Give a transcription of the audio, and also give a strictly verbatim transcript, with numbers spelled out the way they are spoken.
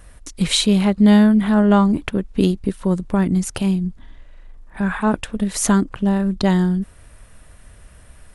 If she had known how long it would be before the brightness came, her heart would have sunk low down.